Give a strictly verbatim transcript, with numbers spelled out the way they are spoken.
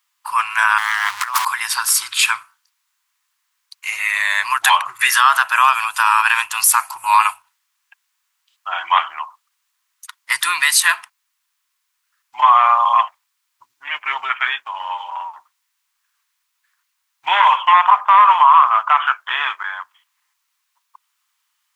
con uh, broccoli e salsicce. E molto Buono. improvvisata, però è venuta veramente un sacco buona. Eh, immagino. E tu invece? Ma il mio primo preferito, boh, sono una pasta romana, cacio e pepe.